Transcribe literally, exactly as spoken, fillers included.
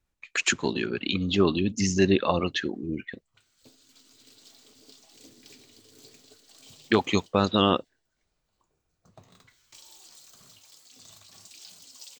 Küçük oluyor böyle ince oluyor. Dizleri ağrıtıyor uyurken. Yok yok ben sana